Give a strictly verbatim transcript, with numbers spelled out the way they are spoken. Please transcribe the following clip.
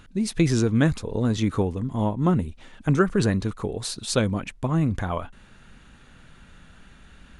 These pieces of metal, as you call them, are money, and represent, of course, so much buying power.